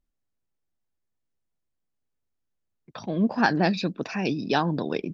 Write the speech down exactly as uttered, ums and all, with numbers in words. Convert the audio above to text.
同款但是不太一样的围